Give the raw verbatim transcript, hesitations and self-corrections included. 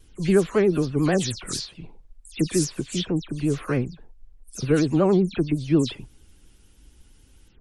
Be afraid of the magistracy. It is sufficient to be afraid. There is no need to be guilty.